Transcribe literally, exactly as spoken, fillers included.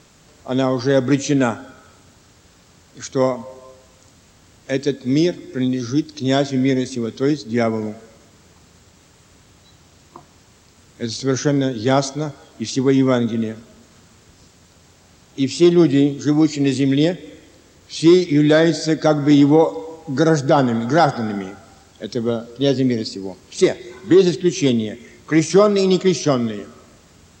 она уже обречена, что этот мир принадлежит князю мира сего, то есть дьяволу. Это совершенно ясно из всего Евангелия. И все люди, живущие на земле, все являются как бы его гражданами, гражданами этого князя мира сего. Все, без исключения, крещенные и некрещенные.